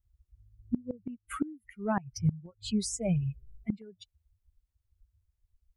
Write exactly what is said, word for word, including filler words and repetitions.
You will be proved right in what you say, and your